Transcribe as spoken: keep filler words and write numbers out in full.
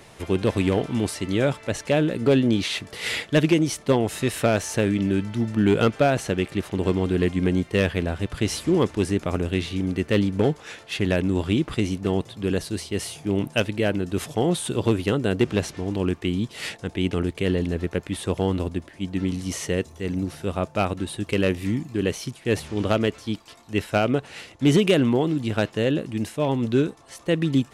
d'Orient, Monseigneur Pascal Golnisch. L'Afghanistan fait face à une double impasse avec l'effondrement de l'aide humanitaire et la répression imposée par le régime des talibans. Sheila Nouri, présidente de l'association afghane de France, revient d'un déplacement dans le pays, un pays dans lequel elle n'avait pas pu se rendre depuis deux mille dix-sept. Elle nous fera part de ce qu'elle a vu, de la situation dramatique des femmes, mais également, nous dira-t-elle, d'une forme de stabilité